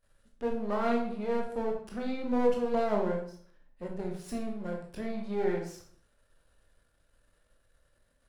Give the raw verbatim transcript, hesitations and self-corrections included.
been lying here for three mortal hours, and they've seemed like three years.